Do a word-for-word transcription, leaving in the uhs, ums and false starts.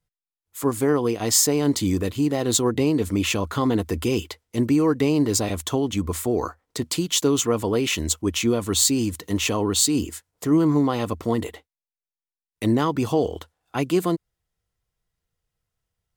For verily I say unto you that he that is ordained of me shall come in at the gate, and be ordained as I have told you before, to teach those revelations which you have received and shall receive, through him whom I have appointed. And now behold, I give unto